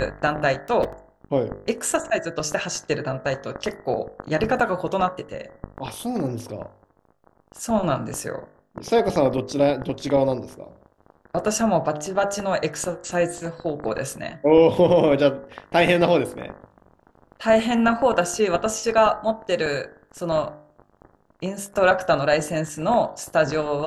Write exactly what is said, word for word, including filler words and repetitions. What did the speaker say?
団体と、はい、エクササイズとして走ってる団体と結構やり方が異なってて。あ、そうなんですか。そうなんですよ。さやかさんはどちら、どっち側なんですか？私はもうバチバチのエクササイズ方向ですね。おお、じゃあ大変な方ですね。大変な方だし、私が持ってるそのインストラクターのライセンスのスタジオ